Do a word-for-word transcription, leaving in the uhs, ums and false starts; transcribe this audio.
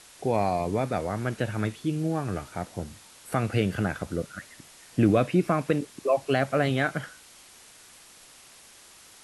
กลัวว่าแบบว่ามันจะทำให้พี่ง่วงเหรอครับผมฟังเพลงขณะขับรถอะไรหรือว่าพี่ฟังเป็นล็อกแรปอะไรเงี้ย